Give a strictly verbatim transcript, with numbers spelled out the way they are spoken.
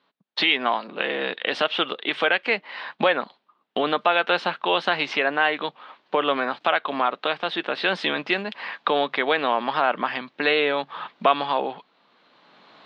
Sí, no, eh, es absurdo. Y fuera que, bueno, uno paga todas esas cosas, hicieran algo, por lo menos para acomodar toda esta situación, ¿sí me entiende? Como que, bueno, vamos a dar más empleo, vamos a,